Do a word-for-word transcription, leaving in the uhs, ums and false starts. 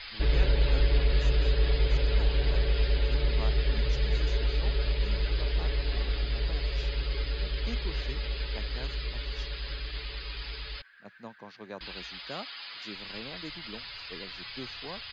Maintenant, quand je regarde le résultat, j'ai vraiment des doublons. C'est-à-dire que j'ai deux fois